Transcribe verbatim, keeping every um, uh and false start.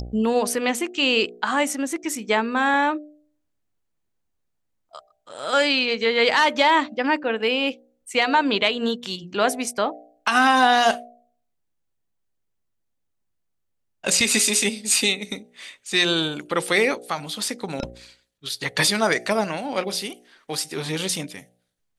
No, se me hace que, ay, se me hace que se llama, ay, ay, ay, ay, ah, ya, ya me acordé. Se llama Mirai Nikki. ¿Lo has visto? Ah, sí, sí, sí, sí, sí. Sí, el, pero fue famoso hace como, pues, ya casi una década, ¿no? O algo así. O si, o si es reciente.